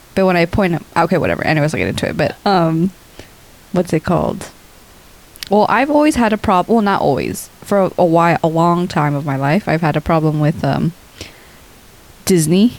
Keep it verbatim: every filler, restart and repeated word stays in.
But when I point out, okay, whatever. Anyways, I'll get into it. But um, what's it called? Well, I've always had a problem. Well, not always. For a while, a long time of my life, I've had a problem with um, Disney.